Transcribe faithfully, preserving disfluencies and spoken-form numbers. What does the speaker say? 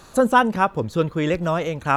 สั้นๆครับผมชวนคุยเล็กน้อยเองครับ